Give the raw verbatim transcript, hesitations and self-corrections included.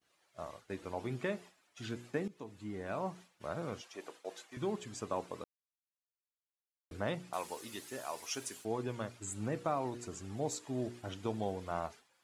tejto novinke. Čiže tento diel, neviem, či je to podtitul, či by sa dal povedať, alebo idete, alebo všetci pôjdeme z Nepálu cez Moskvu až domov na